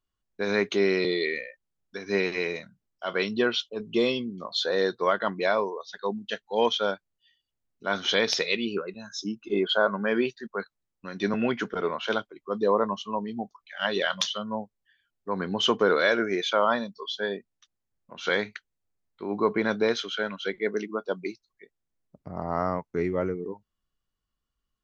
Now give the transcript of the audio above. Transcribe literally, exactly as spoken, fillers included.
Desde que, desde Avengers Endgame, no sé, todo ha cambiado, ha sacado muchas cosas, las, no sé, series y vainas así que, o sea, no me he visto y pues no entiendo mucho, pero no sé, las películas de ahora no son lo mismo porque, ah, ya no son lo- los mismos superhéroes y esa vaina, entonces, no sé, ¿tú qué opinas de eso? O sea, no sé qué películas te has visto. ¿Qué? Ah, ok, vale, bro.